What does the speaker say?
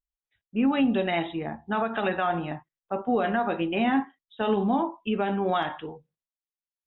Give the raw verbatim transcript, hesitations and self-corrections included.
Viu a Indonèsia, Nova Caledònia, Papua Nova Guinea, Salomó i Vanuatu.